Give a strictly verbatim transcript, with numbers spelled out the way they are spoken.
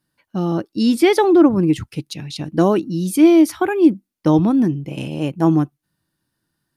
어 이제 정도로 보는 게 좋겠죠. 그죠. "너 이제 서른이 넘었는데" 넘었